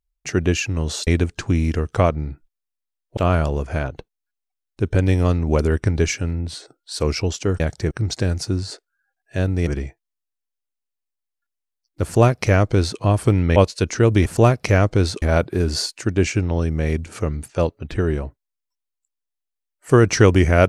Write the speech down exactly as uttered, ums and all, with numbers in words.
traditional native tweed or cotton style of hat, depending on weather conditions, social circumstances, and the activity. The flat cap is often made. What's the trilby flat cap is hat is traditionally made from felt material. For a trilby hat,